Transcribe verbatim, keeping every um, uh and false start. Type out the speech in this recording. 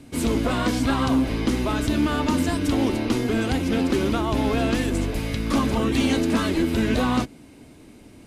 Super schlau, weiß immer, was er tut, berechnet genau, er ist kontrolliert, kein Gefühl da.